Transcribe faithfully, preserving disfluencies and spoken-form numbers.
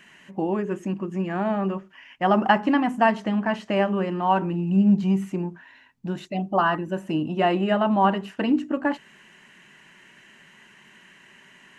coisa, assim, cozinhando. Ela, aqui na minha cidade tem um castelo enorme, lindíssimo, dos Templários, assim. E aí ela mora de frente para o castelo.